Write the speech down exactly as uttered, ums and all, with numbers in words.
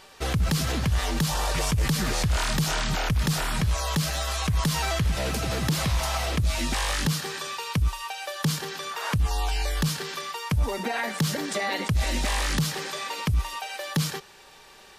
We're back from dead.